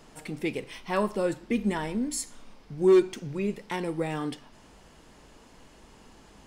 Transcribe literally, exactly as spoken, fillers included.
configured? How have those big names worked with and around